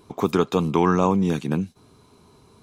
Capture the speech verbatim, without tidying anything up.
놓고 들었던 놀라운 이야기는